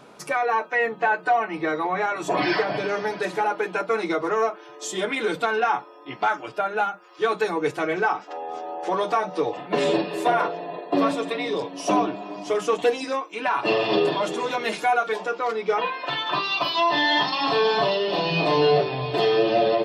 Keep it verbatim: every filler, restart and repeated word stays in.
Escala pentatónica, como ya nos expliqué anteriormente, escala pentatónica, pero ahora si Emilio está en La y Paco está en La, yo tengo que estar en La. Por lo tanto, Mi, Fa, Fa sostenido, Sol, Sol sostenido y La. Construyo mi escala pentatónica.